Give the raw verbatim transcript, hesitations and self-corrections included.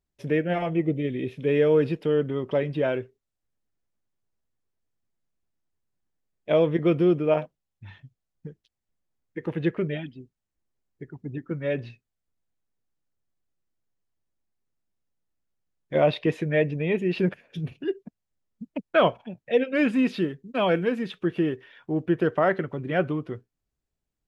Esse daí não é um amigo dele, esse daí é o editor do Clarim Diário. É o bigodudo lá. Você confundiu com o Ned. Você confundiu com o Ned. Eu acho que esse Ned nem existe. Não, ele não existe. Não, ele não existe, porque o Peter Parker no quadrinho é adulto.